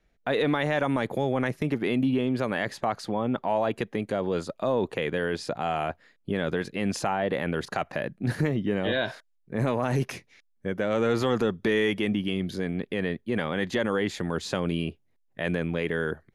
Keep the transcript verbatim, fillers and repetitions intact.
I, in my head, I'm like, well, when I think of indie games on the Xbox One, all I could think of was, oh, okay, there's, uh, you know, there's Inside and there's Cuphead, you know? Yeah. Like, those are the big indie games in, in a, you know, in a generation where Sony and then later